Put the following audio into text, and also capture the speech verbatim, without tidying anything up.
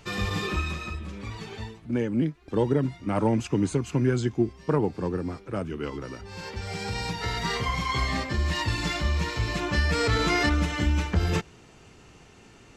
Dnevni program na romskom i srpskom jeziku prvog programa Radio Beograda.